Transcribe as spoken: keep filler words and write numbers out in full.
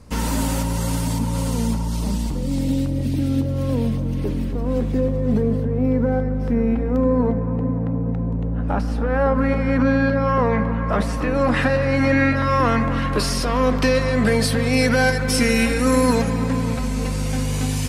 I swear we belong, I'm still hanging on, but something brings me back to you.